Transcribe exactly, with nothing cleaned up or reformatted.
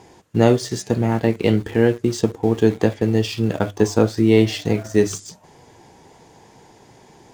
No systematic, empirically supported definition of dissociation exists.